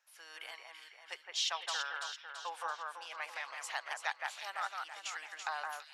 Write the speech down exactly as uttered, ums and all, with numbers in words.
food and put shelter over me and my family's head. Like, that cannot be the truth of